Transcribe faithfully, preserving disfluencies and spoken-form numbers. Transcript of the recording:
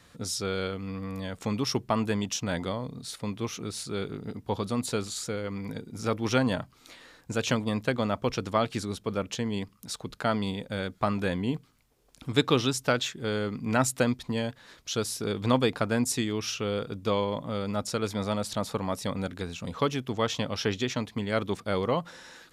z funduszu pandemicznego, z fundusz, z, pochodzące z zadłużenia zaciągniętego na poczet walki z gospodarczymi skutkami pandemii, wykorzystać następnie przez, w nowej kadencji już do, na cele związane z transformacją energetyczną. I chodzi tu właśnie o sześćdziesiąt miliardów euro,